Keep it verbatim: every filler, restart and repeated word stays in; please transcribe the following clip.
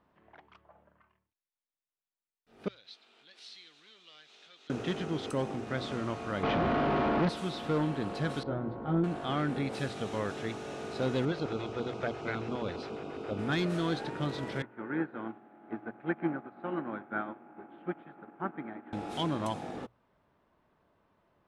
First, let's see a real-life Copeland digital scroll compressor in operation. This was filmed in Temperzone's own R and D test laboratory, so there is a little bit of background noise. The main noise to concentrate your ears on is the clicking of the solenoid valve, which switches the pumping action on and off